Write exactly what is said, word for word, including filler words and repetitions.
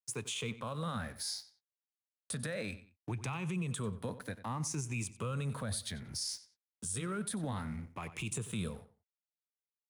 that shape our lives. Today, we're diving into a book that answers these burning questions. Zero to One by Peter Thiel.